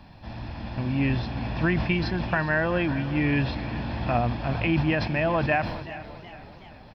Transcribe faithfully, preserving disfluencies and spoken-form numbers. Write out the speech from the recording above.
And we use three pieces primarily. We use um, an A B S male adapter